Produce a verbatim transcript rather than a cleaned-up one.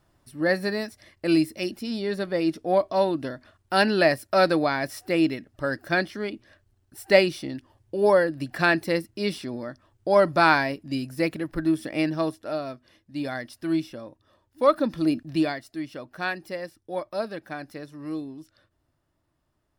residents at least eighteen years of age or older, unless otherwise stated, per country, station, or the contest issuer, or by the executive producer and host of The Arch three Show. For complete The Arch three Show contest or other contest rules,